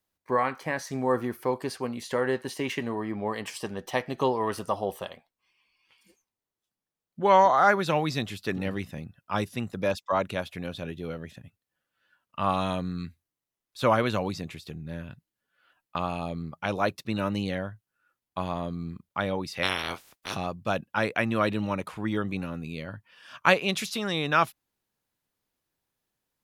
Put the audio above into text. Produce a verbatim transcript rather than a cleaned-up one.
broadcasting more of your focus when you started at the station, or were you more interested in the technical, or was it the whole thing? Well, I was always interested in everything. I think the best broadcaster knows how to do everything. Um, so I was always interested in that. Um, I liked being on the air. Um, I always have, uh, but I, I knew I didn't want a career in being on the air. I, interestingly enough,